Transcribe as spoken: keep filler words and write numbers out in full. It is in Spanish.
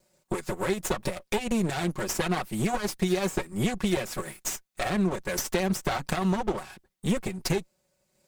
with rates up to eighty-nine percent off U S P S and U P S rates. And with the Stamps dot com mobile app, you can take